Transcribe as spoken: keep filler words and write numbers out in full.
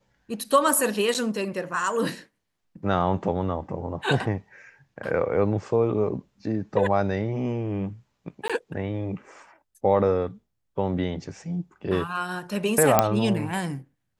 E tu toma cerveja no teu intervalo? Não, tomo não, tomo não. Eu, eu não sou de tomar nem, nem fora do ambiente, assim, porque, Ah, tu é bem sei lá, certinho, não. né?